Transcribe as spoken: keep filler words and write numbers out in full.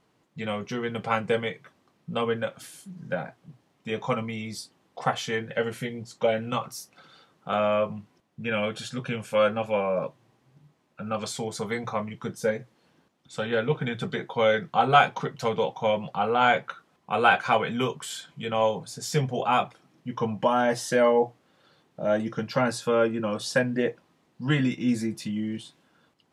you know, during the pandemic, knowing that that the economy's crashing, everything's going nuts. Um, you know, just looking for another another source of income, you could say. So yeah, looking into Bitcoin. I like crypto dot com. I like I like how it looks. You know, it's a simple app. You can buy, sell, uh, you can transfer, you know, send it. Really easy to use.